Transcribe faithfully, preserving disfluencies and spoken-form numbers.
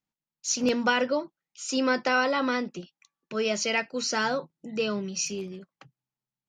Sin embargo, si mataba al amante, podía ser acusado de homicidio.